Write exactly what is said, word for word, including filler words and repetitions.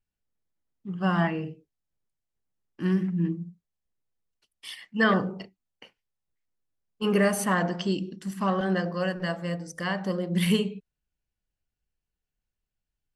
Vai. Uhum. Não, engraçado que tu falando agora da Véia dos Gatos, eu lembrei